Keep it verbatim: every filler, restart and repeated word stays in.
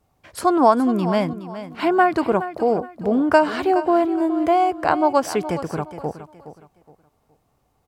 손원웅님은 할 말도 그렇고 뭔가 하려고 했는데 까먹었을 때도 그렇고